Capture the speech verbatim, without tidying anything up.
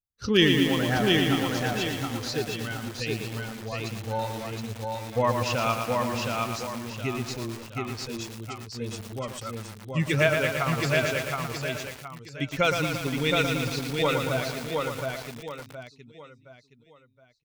Clearly, you want to have a conversation around the table, watching ball, watching ball, barbershop, barbershop, get into get conversation with the barbershop. You can have that conversation, that conversation, because he's the winning quarterback, quarterback, quarterback, quarterback, quarterback.